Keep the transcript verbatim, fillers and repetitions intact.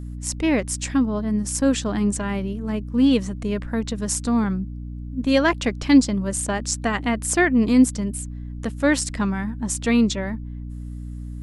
Spirits trembled in the social anxiety like leaves at the approach of a storm. The electric tension was such that at certain instants, the first comer, a stranger,